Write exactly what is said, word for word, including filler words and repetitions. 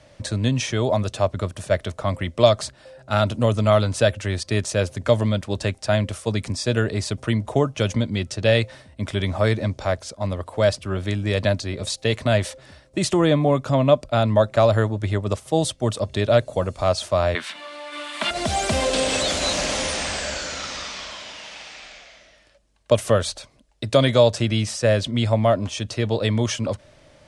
To Noon Show on the topic of defective concrete blocks, and Northern Ireland Secretary of State says the government will take time to fully consider a Supreme Court judgment made today, including how it impacts on the request to reveal the identity of Steakknife. These story and more coming up, and Mark Gallagher will be here with a full sports update at quarter past five. But first, Donegal T D says Micheál Martin should table a motion of